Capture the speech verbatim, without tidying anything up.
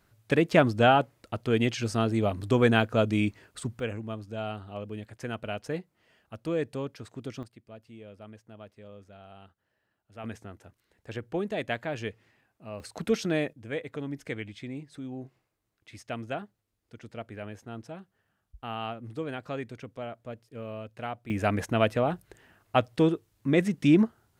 Tretia mzda, a to je niečo, čo sa nazýva mzdové náklady, superhrubá mzda alebo nejaká cena práce. A to je to, čo v skutočnosti platí zamestnávateľ za zamestnanca. Takže pointa je taká, že skutočné dve ekonomické veličiny sú čistá mzda, to, čo trápi zamestnanca, a mzdové náklady, to, čo pra, pra, trápi zamestnávateľa. A to medzi tým